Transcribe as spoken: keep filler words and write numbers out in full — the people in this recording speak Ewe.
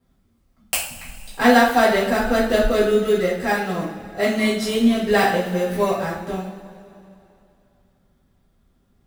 Alafa ɖeka ƒe teƒeɖoɖo ɖeka nɔ ene dzi nye bla eve vɔ atɔ̃.